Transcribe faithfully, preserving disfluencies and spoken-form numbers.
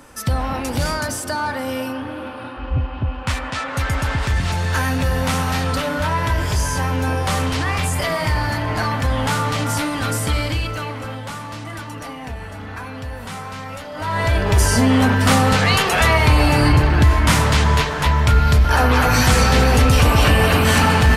Storm, you're starting. I'm under arrest. I'm a one-night stand. Don't belong to no city. Don't belong to no man. I'm the violence in the pouring rain. I'm a hurricane.